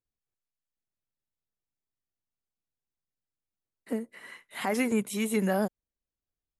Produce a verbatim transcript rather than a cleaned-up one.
还是你提醒的